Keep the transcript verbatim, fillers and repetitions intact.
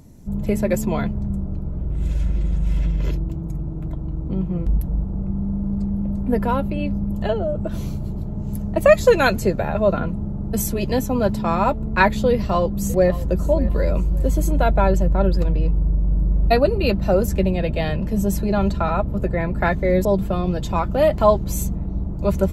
Tastes like a s'more. Mm-hmm. The coffee, oh, it's actually not too bad. Hold on. The sweetness on the top actually helps with the cold brew. This isn't that bad as I thought it was gonna be. I wouldn't be opposed to getting it again because the sweet on top with the graham crackers, cold foam, the chocolate helps with the